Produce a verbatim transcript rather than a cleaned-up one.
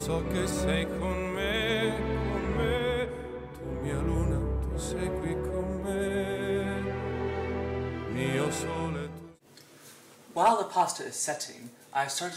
So che sei con me, con me, tu mia luna, tu sei qui con me, mio sole tu... While the pasta is setting, I've started